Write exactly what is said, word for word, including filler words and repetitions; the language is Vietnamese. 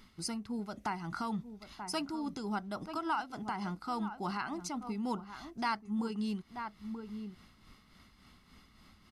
doanh thu vận tải hàng không. Doanh thu từ hoạt động cốt lõi vận tải hàng không của hãng trong quý một đạt mười nghìn